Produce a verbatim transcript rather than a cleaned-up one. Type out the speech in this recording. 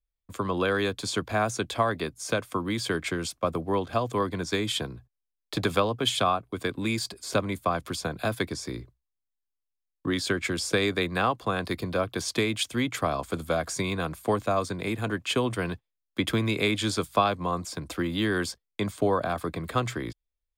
for malaria to surpass a target set for researchers by the World Health Organization to develop a shot with at least seventy-five percent efficacy. Researchers say they now plan to conduct a stage three trial for the vaccine on four thousand eight hundred children between the ages of five months and three years in four African countries,